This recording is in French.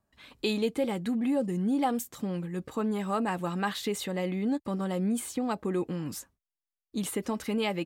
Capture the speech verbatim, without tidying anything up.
Et il était la doublure de Neil Armstrong, le premier homme à avoir marché sur la Lune pendant la mission Apollo onze. Il s'est entraîné avec